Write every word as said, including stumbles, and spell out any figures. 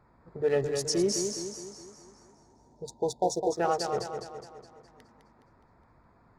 de la justice ne se pose pas cette opération.